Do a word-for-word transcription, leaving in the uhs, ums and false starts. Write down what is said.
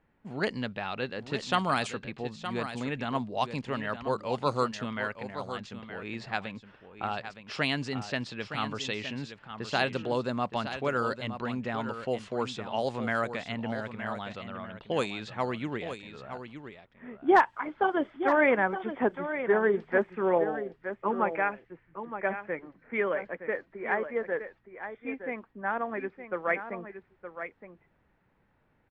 written about it. Uh, to summarize for people, you had Lena Dunham walking through an airport, overheard two American Airlines employees having uh, trans-insensitive conversations, decided to blow them up on Twitter and bring down the full force of all of America and American Airlines on their own employees. How are you reacting to that? How are you reacting to that? Yeah, I saw the story and I just had this very visceral, oh my gosh, this is disgusting feeling. Like the, the idea that she thinks not only this is the right thing